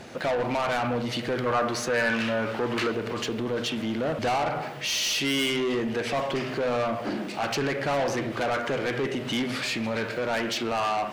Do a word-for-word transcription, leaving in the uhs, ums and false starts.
ca urmare a modificărilor aduse în codurile de procedură civilă, dar și de faptul că acele cauze cu caracter repetitiv, și mă refer aici la